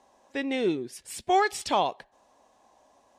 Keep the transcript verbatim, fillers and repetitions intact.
The news, sports talk,